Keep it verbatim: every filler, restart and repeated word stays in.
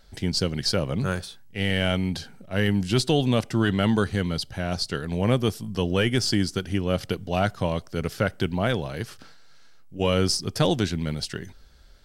nineteen seventy-seven. Nice. And I'm just old enough to remember him as pastor. And one of the the legacies that he left at Blackhawk that affected my life was a television ministry.